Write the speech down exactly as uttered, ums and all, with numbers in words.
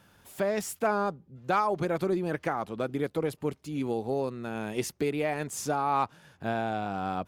Festa da operatore di mercato, da direttore sportivo con eh, esperienza eh,